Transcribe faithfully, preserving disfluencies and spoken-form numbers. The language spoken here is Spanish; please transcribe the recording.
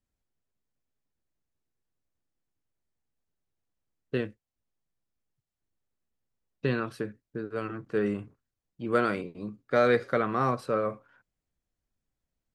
Sí, sí, no, sí, sí, totalmente. Y, y bueno, y cada vez escala más, o sea.